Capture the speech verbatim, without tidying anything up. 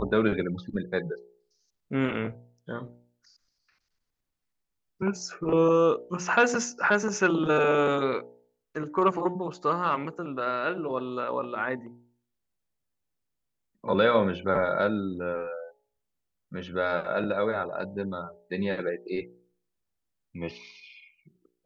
الدوري غير الموسم اللي فات ده. امم آه. بس ف... بس حاسس حاسس ال... الكرة في أوروبا مستواها عامة بقى أقل ولا ولا عادي؟ والله هو مش بقى اقل مش بقى اقل قوي، على قد ما الدنيا بقت ايه، مش